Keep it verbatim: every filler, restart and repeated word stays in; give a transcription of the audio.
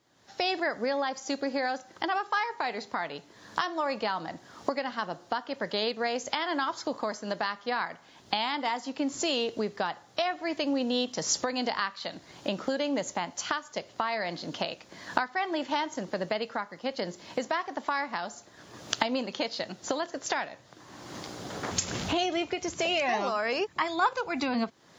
Favorite real-life superheroes and have a firefighters party. I'm Lori Gelman. We're going to have a bucket brigade race and an obstacle course in the backyard. And as you can see, we've got everything we need to spring into action, including this fantastic fire engine cake. Our friend Leif Hansen for the Betty Crocker Kitchens is back at the firehouse, I mean the kitchen. So let's get started. Hey, Leif, good to see you. Hi, Lori. I love that we're doing a